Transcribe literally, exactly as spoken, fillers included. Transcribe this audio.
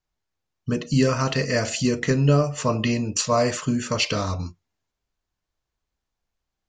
Mit ihr hatte er vier Kinder, von denen zwei früh verstarben.